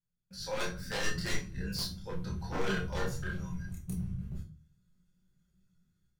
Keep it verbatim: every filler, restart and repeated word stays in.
sorgfältig ins Protokoll aufgenommen.